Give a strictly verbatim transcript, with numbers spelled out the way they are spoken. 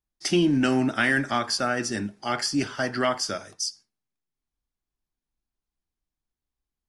sixteen known iron oxides and oxyhydroxides.